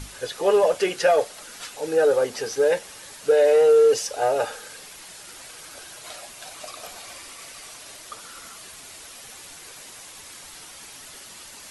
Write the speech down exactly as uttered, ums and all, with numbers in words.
There's quite a lot of detail on the elevators there. There's uh,